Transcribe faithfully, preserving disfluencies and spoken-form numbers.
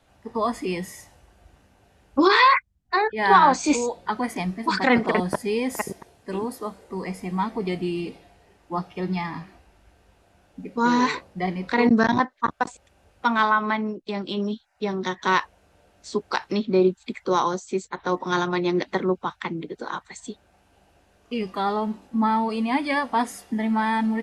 Ketua OSIS. Wah, ah, Ya, ketua OSIS. aku aku S M P Wah, sempat keren ketua keren. OSIS, terus waktu S M A aku jadi wakilnya gitu. Wah, Dan itu keren banget. Apa sih pengalaman yang ini yang kakak suka nih dari jadi ketua OSIS atau pengalaman yang nggak terlupakan gitu tuh apa sih? Ih, kalau mau ini aja pas penerimaan murid